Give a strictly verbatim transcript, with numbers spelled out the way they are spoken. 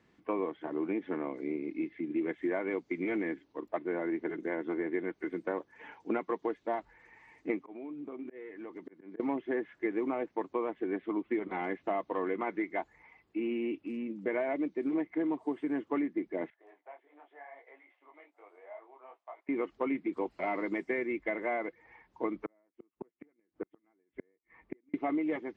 todos al unísono y, y sin diversidad de opiniones por parte de las diferentes asociaciones, presentar una propuesta en común donde lo que pretendemos es que de una vez por todas se dé solución a esta problemática y, y verdaderamente no mezclemos cuestiones políticas. Quizás si no sea el instrumento de algunos partidos políticos para arremeter y cargar contra sus cuestiones personales. Eh, que en mi familia se